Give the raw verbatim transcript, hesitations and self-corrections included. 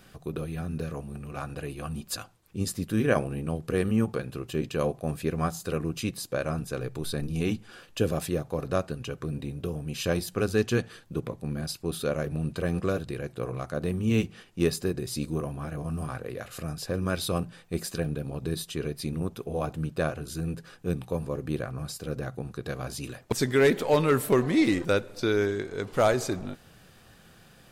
cu doi ani de românul Andrei Ioniță. Instituirea unui nou premiu pentru cei ce au confirmat strălucit speranțele puse în ei, ce va fi acordat începând din două mii șaisprezece, după cum mi-a spus Raimund Trängler, directorul Academiei, este desigur o mare onoare, iar Frans Helmerson, extrem de modest și reținut, o admitea râzând în convorbirea noastră de acum câteva zile. It's a great honor for me that uh, prize in